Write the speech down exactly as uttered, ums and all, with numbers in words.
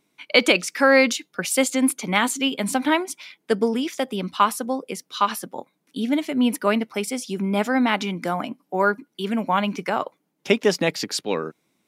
It takes courage, persistence, tenacity, and sometimes the belief that the impossible is possible, even if it means going to places you've never imagined going or even wanting to go. Take this next explorer.